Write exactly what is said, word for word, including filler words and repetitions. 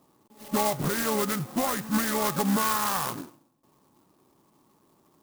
Stop healing and fight me like a man!